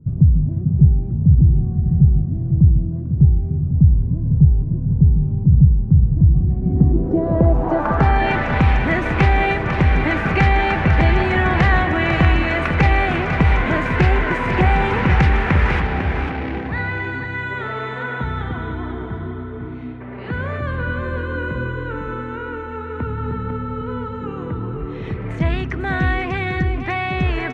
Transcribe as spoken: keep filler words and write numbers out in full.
Take my hand, babe.